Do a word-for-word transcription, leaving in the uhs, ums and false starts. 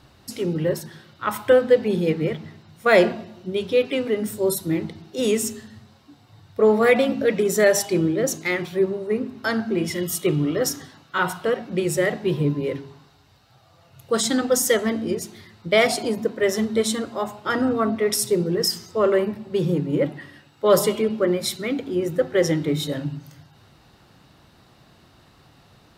stimulus after the behavior, while negative reinforcement is providing a desired stimulus and removing unpleasant stimulus after desired behavior. Question number seven is, dash is the presentation of unwanted stimulus following behavior. Positive punishment is the presentation.